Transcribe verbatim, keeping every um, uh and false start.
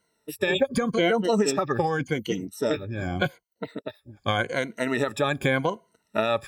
Don't, don't, don't blow his cover. Forward thinking. So, yeah. All right. And, and we have John Campbell, uh,